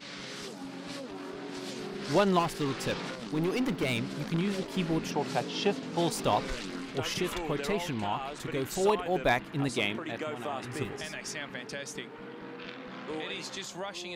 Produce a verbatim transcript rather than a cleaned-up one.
One last little tip. When you're in the game, you can use the keyboard shortcut Shift full stop or Shift quotation mark to go forward or back in the game at one hour intervals. And they sound fantastic. And he's just rushing